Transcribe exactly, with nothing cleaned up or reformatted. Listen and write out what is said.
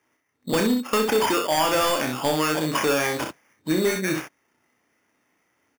When you purchase your auto and homeowner's insurance, you may be